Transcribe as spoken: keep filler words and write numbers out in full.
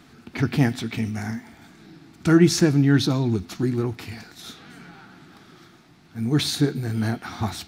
her cancer came back. thirty-seven years old with three little kids. And we're sitting in that hospital.